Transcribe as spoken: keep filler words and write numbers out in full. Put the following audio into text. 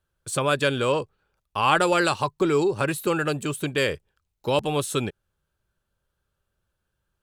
సమాజంలో ఆడవాళ్ళ హక్కులు హరిస్తుండటం చూస్తుంటే కోపమొస్తుంది.